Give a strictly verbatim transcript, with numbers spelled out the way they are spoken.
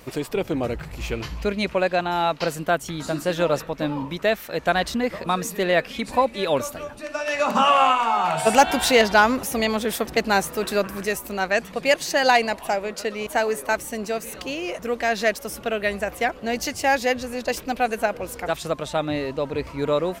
Z tej strefy Marek Kisiel. Turniej polega na prezentacji tancerzy oraz potem bitew tanecznych. Mamy style jak hip-hop i all-style. Od lat tu przyjeżdżam, w sumie może już od piętnastu czy od dwudziestu nawet. Po pierwsze line-up cały, czyli cały staw sędziowski. Druga rzecz to super organizacja. No i trzecia rzecz, że zjeżdża się tu naprawdę cała Polska. Zawsze zapraszamy dobrych jurorów.